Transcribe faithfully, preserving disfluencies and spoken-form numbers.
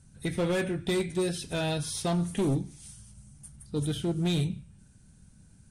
if I were to take this as sum two, so this would mean